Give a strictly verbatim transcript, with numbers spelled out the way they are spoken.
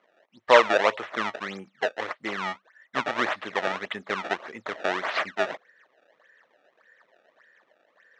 probably a lot of thinking that has been introduced into the language in terms of intercourse,